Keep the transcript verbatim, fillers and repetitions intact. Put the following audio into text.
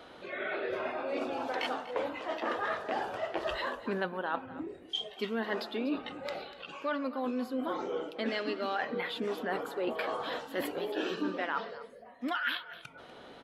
We leveled up, did what I had to do, got him a gold and a silver, and then we got nationals next week, so it's making it even better. Mwah!